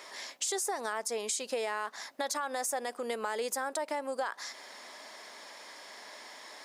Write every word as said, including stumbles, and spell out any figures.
ရှစ်ဆယ့်ငါးကြိမ်ရှိခဲ့ရာ၂၀၂၂ခုနှစ်မှာလေကြောင်းတိုက်ခိုက်မှုက